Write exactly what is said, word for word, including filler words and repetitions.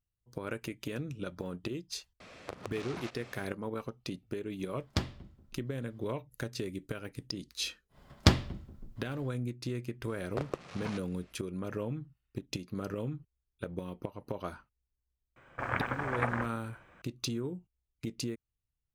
opore ki gin labongo tic, bedo i te kare ma weko tic bedo yot, ki bene gwok ka ce gipeke ki tic. Dano weng gitye ki twero me nongo cul marom pi tic marom labongo apoka poka. Dano weng ma gitiyo gitye